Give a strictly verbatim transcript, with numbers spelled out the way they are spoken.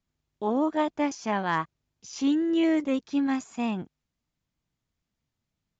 大型車は進入できません。